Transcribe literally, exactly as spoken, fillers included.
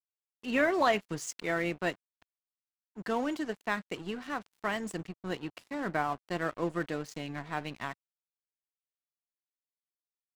your life was scary, but go into the fact that you have friends and people that you care about that are overdosing or having ac-